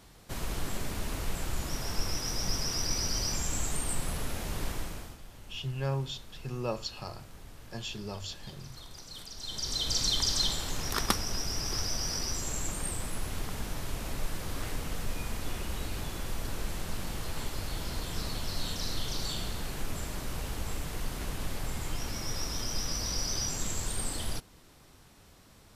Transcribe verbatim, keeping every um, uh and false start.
She knows he loves her, and she loves him.